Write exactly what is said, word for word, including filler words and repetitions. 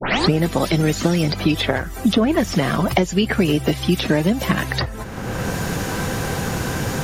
Sustainable and resilient future. Join us now as we create the future of impact.